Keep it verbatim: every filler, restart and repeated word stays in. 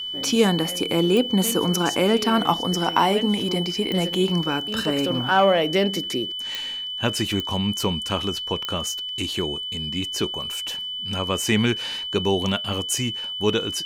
dass die Erlebnisse unserer Eltern auch unsere eigene Identität in der Gegenwart prägen. Herzlich willkommen zum Tachles-Podcast Echo in die Zukunft. Nawaz Semel, geborene Arzi, wurde als